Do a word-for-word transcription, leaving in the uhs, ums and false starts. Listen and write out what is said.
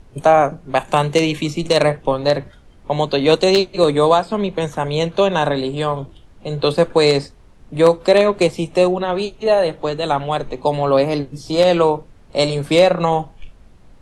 Está bastante difícil de responder. Como te, yo te digo, yo baso mi pensamiento en la religión. Entonces, pues, yo creo que existe una vida después de la muerte, como lo es el cielo, el infierno.